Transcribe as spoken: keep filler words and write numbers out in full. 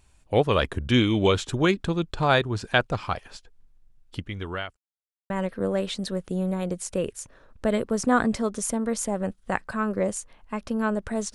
All that I could do was to wait till the tide was at the highest, keeping the raft diplomatic relations with the United States, but it was not until December seventh that Congress, acting on the President's